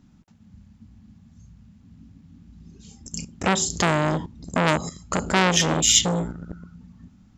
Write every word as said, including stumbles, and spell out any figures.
простая плохо какая женщина